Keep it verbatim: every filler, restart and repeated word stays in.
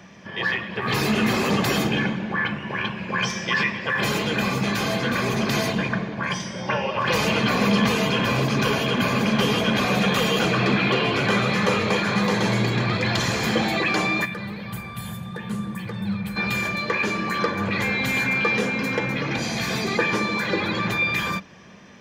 Is it the building or the building? Is it the building or the building? Oh, the building or the building?